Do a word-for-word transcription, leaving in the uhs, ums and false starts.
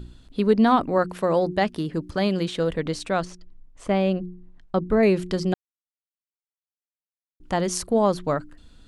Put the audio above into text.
He would not work for old Becky, who plainly showed her distrust, saying, "A brave does not. That is squaw's work."